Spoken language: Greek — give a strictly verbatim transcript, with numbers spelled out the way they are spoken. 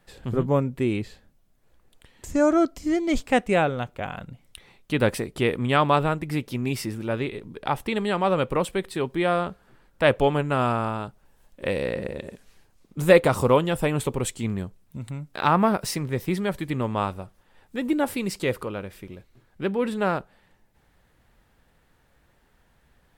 mm-hmm. προπονητής, θεωρώ ότι δεν έχει κάτι άλλο να κάνει. Κοίταξε, και μια ομάδα αν την ξεκινήσεις, δηλαδή αυτή είναι μια ομάδα με prospects η οποία τα επόμενα ε, δέκα χρόνια θα είναι στο προσκήνιο. Mm-hmm. Άμα συνδεθείς με αυτή την ομάδα, δεν την αφήνεις και εύκολα, ρε φίλε. Δεν μπορείς να...